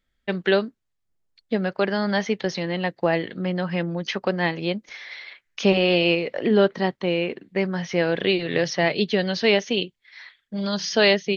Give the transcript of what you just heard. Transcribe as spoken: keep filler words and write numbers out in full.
ejemplo, yo me acuerdo de una situación en la cual me enojé mucho con alguien que lo traté demasiado horrible, o sea, y yo no soy así, no soy así.